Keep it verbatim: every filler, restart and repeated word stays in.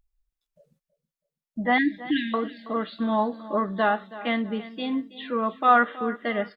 Dense clouds or smoke or dust can be seen through a powerful telescope.